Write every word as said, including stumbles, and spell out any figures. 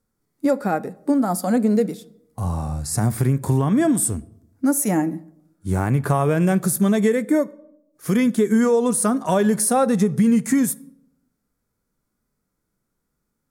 Yok abi, bundan sonra günde bir. Aa, sen Frink kullanmıyor musun? Nasıl yani? Yani kahvenden kısmına gerek yok. Frink'e üye olursan aylık sadece bin iki yüz...